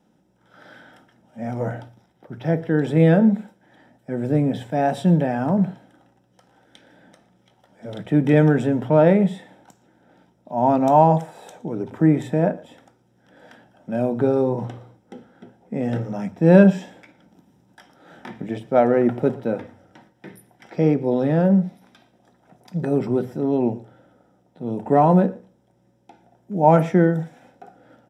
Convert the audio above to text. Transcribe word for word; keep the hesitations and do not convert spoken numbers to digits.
We have our protectors in. Everything is fastened down. We have our two dimmers in place. On, off with a preset. And they'll go in like this. We're just about ready to put the cable in. It goes with the little, the little grommet washer.